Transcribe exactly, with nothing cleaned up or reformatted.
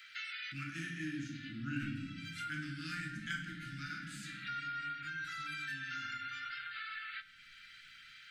But it is real. And the Mayan epic collapse